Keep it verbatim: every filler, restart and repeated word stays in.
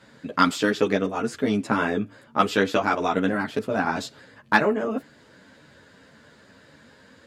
I'm sure she'll get a lot of screen time. I'm sure she'll have a lot of interactions with Ash. I don't know if